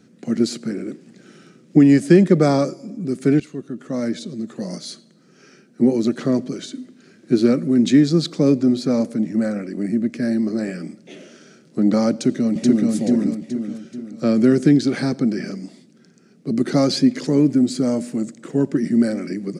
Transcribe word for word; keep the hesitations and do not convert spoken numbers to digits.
participate in it. When you think about the finished work of Christ on the cross and what was accomplished, is that when Jesus clothed himself in humanity, when he became a man, when God took on human form, uh, there are things that happened to him. But because he clothed himself with corporate humanity, with